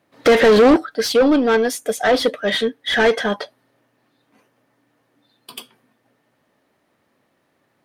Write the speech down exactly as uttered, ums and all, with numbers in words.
Der Versuch des jungen Mannes, das Eis zu brechen, scheitert.